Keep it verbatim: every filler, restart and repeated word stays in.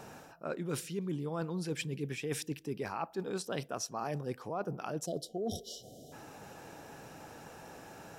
äh, über vier Millionen unselbstständige Beschäftigte gehabt in Österreich. Das war ein Rekord, ein Allzeithoch.